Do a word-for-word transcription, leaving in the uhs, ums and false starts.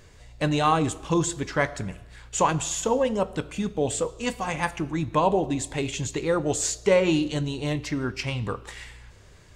and the eye is post-vitrectomy. So I'm sewing up the pupil, so if I have to rebubble these patients, the air will stay in the anterior chamber.